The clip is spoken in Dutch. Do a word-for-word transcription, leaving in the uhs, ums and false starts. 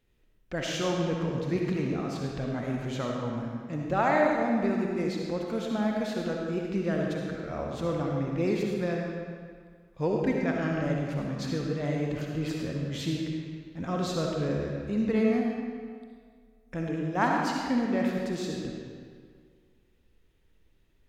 persoonlijke ontwikkeling, als we het dan maar even zo noemen. En daarom wilde ik deze podcast maken, zodat ik, die daar natuurlijk al zo lang mee bezig ben, hoop ik naar aanleiding van mijn schilderijen, de gedichten en de muziek en alles wat we inbrengen, een relatie kunnen leggen tussen de